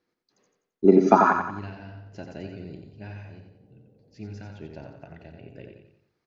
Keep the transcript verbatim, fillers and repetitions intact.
你快啲啦！侄仔佢哋而家喺尖沙咀站等緊你哋